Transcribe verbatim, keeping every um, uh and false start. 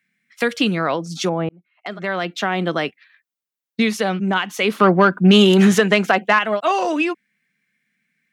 thirteen year olds join and they're like trying to like do some not safe for work memes and things like that. Or, oh, you